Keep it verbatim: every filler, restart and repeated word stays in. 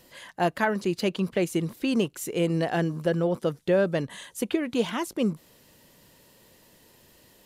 uh, currently taking place in Phoenix in uh, the north of Durban. Security has been